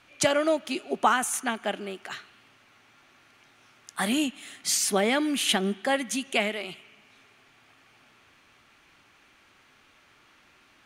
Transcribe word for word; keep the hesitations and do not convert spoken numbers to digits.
चरणों की उपासना करने का। अरे स्वयं शंकर जी कह रहे हैं,